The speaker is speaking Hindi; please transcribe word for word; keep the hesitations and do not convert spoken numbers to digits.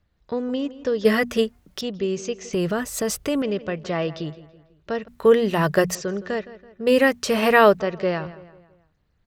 उम्मीद तो यह थी कि बेसिक सेवा सस्ते में निपट जाएगी, पर कुल लागत सुनकर मेरा चेहरा उतर गया।